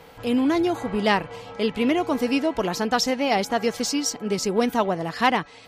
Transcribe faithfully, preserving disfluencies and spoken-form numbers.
En un año jubilar, el primero concedido por la Santa Sede a esta diócesis de Sigüenza-Guadalajara,